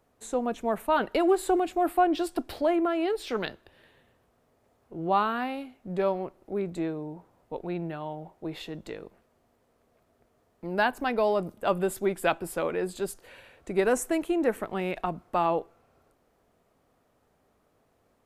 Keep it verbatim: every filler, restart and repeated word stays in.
So much more fun. It was so much more fun just to play my instrument. Why don't we do what we know we should do? And that's my goal of, of this week's episode, is just to get us thinking differently about